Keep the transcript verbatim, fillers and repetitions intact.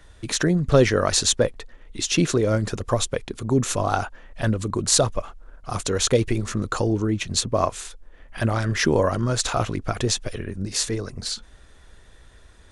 Extreme pleasure, I suspect, is chiefly owing to the prospect of a good fire and of a good supper, after escaping from the cold regions above, and I am sure I most heartily participated in these feelings.